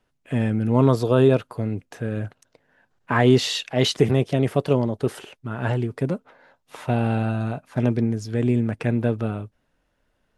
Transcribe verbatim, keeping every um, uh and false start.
آه، من وانا صغير كنت آه، عايش عشت هناك يعني فترة وانا طفل مع اهلي وكده. ف... فانا بالنسبة لي المكان ده